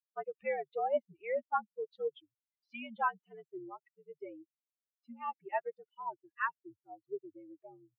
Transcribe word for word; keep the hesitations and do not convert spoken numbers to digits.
like a pair of joyous and irresponsible children, she and John Tennyson walked through the days, too happy ever to pause and ask themselves whither they were going.